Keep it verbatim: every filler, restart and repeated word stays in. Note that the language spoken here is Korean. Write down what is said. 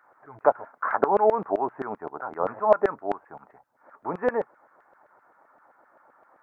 그러니까 가둬놓은 보호 수용제보다 연성화된 보호 수용제. 문제는